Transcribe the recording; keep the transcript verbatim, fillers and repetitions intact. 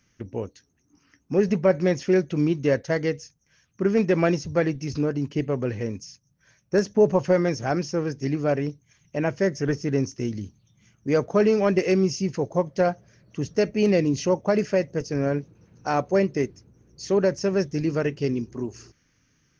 report. Most departments failed to meet their targets, proving the municipality is not in capable hands. This poor performance harms service delivery and affects residents daily. We are calling on the M E C for COGTA to step in and ensure qualified personnel are appointed so that service delivery can improve.